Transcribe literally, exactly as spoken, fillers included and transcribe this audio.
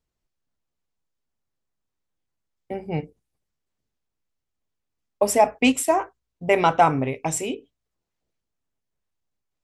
Ujú. O sea, pizza de matambre, ¿así?